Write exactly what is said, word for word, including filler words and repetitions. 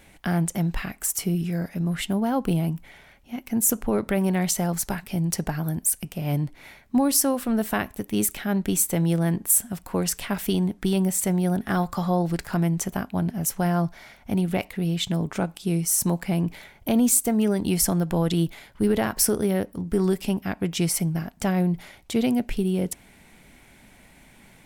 and impacts to your emotional well-being. Yeah, it can support bringing ourselves back into balance again. More so from the fact that these can be stimulants. Of course, caffeine being a stimulant, alcohol would come into that one as well. Any recreational drug use, smoking, any stimulant use on the body, we would absolutely be looking at reducing that down during a period